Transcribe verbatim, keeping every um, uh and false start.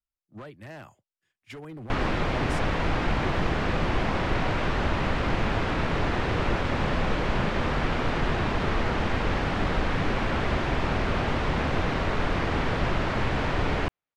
right now. Join one.